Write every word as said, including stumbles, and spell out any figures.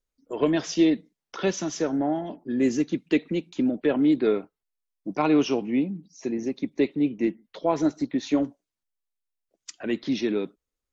remercier très sincèrement les équipes techniques qui m'ont permis de vous parler aujourd'hui. C'est les équipes techniques des trois institutions avec qui j'ai le